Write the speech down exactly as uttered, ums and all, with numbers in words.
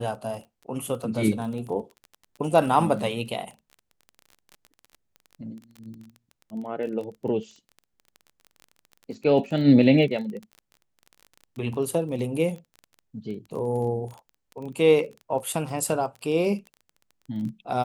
जाता है उन स्वतंत्रता जी सेनानी को, उनका नाम हम्म, बताइए क्या है। हम्म, हमारे लौह पुरुष, इसके ऑप्शन मिलेंगे क्या मुझे? बिल्कुल सर मिलेंगे। जी। तो उनके ऑप्शन हैं सर आपके हम्म। अ,